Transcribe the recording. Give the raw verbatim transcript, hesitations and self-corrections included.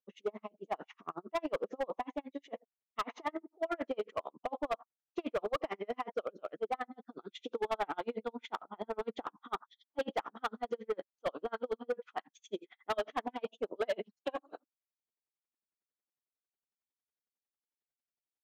时间还比较长，但有的时候我发现就是爬山坡的这种，包括这种，我感觉他走着走着，再加上他可能吃多了，然后运动少了，他容易长胖。他一长胖，他就是走一段路他就喘气，然后我看他还挺累的。